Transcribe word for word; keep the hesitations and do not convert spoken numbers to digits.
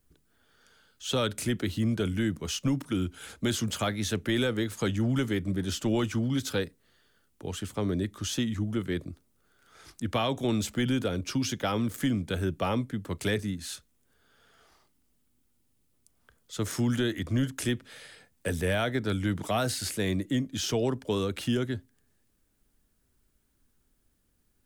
Så et klip af hende, der løb og snublede, mens hun trak Isabella væk fra julevætten ved det store juletræ, bortset fra, at man ikke kunne se julevætten. I baggrunden spillede der en tusse gammel film, der hed Bambi på glatis. Så fulgte et nyt klip af Lærke, der løb rædselsslagne ind i Sortebrødre Kirke.